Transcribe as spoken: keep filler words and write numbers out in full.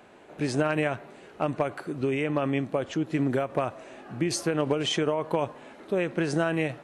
priznanja, ampak dojemam in pa čutim ga pa bistveno bolj široko. To je priznanje